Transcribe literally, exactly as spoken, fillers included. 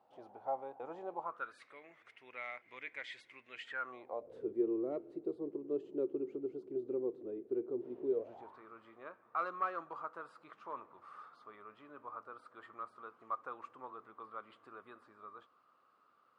Z Bychawy. Rodzinę bohaterską, która boryka się z trudnościami od wielu lat i to są trudności natury przede wszystkim zdrowotnej, które komplikują życie w tej rodzinie, ale mają bohaterskich członków swojej rodziny. Bohaterski osiemnastoletni Mateusz, tu mogę tylko zdradzić tyle, więcej zdradzać.